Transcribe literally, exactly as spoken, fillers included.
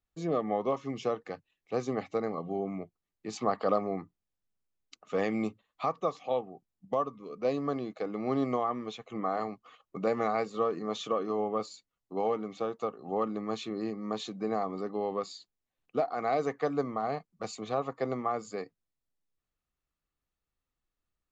لازم يبقى الموضوع فيه مشاركة، لازم يحترم أبوه وأمه، يسمع كلامهم، فاهمني؟ حتى أصحابه برضو دايما يكلموني إن هو عامل مشاكل معاهم، ودايما عايز رأي يمشي رأيه هو بس، يبقى هو اللي مسيطر، يبقى هو اللي ماشي إيه، ماشي الدنيا على مزاجه هو بس. لا، أنا عايز أتكلم معاه بس مش عارف أتكلم معاه إزاي.